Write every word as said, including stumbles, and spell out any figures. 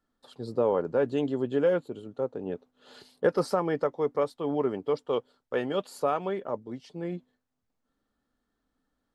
не сдавали, да, деньги выделяются, результата нет. Это самый такой простой уровень, то, что поймет самый обычный